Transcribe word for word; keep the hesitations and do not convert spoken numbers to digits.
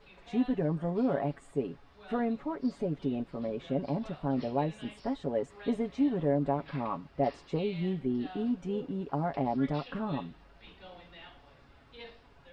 Juvederm Velour X C. For important safety information and to find a licensed specialist, visit Juvederm dot com. That's J U V E D E R M dot com.